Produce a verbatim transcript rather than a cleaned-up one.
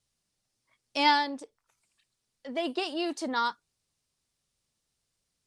And they get you to not